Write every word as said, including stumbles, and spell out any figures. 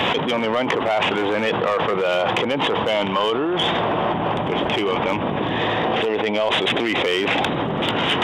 The only run capacitors in it are for the condenser fan motors. There's two of them. Everything else is three-phase.